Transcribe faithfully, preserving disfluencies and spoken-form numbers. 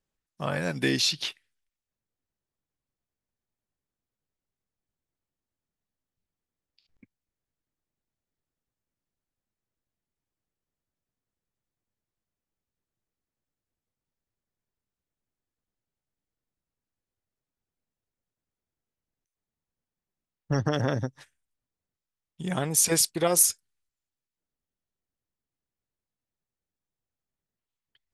Aynen değişik. Yani ses biraz